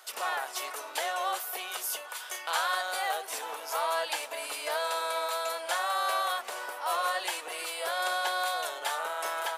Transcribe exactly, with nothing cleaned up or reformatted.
Parte do meu ofício, adeus, ó Libriana, ó Libriana.